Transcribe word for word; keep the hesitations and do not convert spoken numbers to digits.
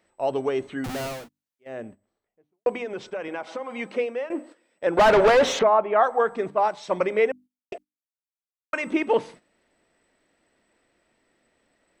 all the way through now and the end. We'll be in the study. Now, some of you came in and right away saw the artwork and thought somebody made it. How many people?